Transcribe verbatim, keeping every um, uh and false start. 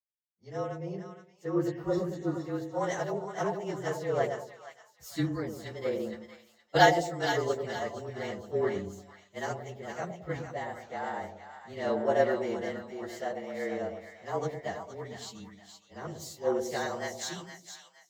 You know what I mean? So it was a cool, it was, it was fun. I don't, I don't think it's necessarily like super intimidating, but I just remember looking at like when we ran forties, and I'm thinking like I'm a pretty fast guy, you know, whatever may have been four seven area, and I look at that forty sheet, and I'm the slowest guy on that sheet.